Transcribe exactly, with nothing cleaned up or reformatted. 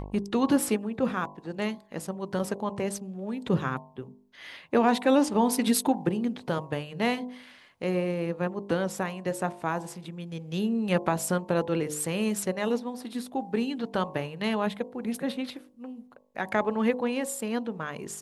E tudo assim muito rápido, né? Essa mudança acontece muito rápido. Eu acho que elas vão se descobrindo também, né? Eh, vai mudando, saindo dessa fase assim, de menininha, passando para a adolescência, né? Elas vão se descobrindo também, né? Eu acho que é por isso que a gente não- acaba não reconhecendo mais.